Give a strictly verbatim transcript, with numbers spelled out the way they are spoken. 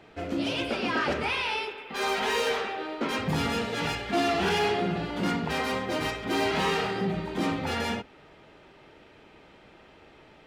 Easy, I think.